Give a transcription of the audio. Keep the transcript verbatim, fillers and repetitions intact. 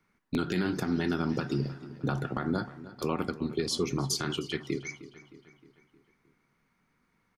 No tenen cap mena d'empatia, d'altra banda, a l'hora de complir els seus malsans objectius.